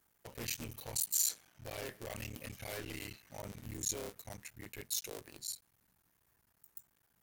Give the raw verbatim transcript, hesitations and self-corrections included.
operational costs by running entirely on user-contributed stories.